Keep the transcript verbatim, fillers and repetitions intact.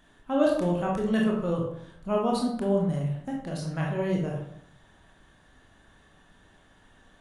I was brought up in Liverpool, but I wasn't born there. That doesn't matter either.